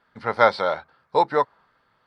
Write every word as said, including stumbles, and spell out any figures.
Professor, hope you're